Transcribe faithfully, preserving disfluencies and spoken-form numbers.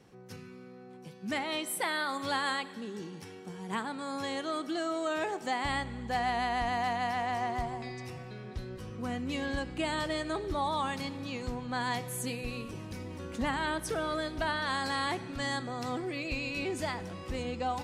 It may sound like me, but I'm a little bluer than that. When you look out in the morning, you might see clouds rolling by like memories, and a big old